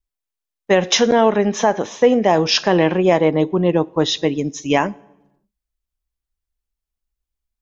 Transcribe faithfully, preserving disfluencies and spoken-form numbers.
Pertsona horrentzat zein da Euskal Herriaren eguneroko esperientzia?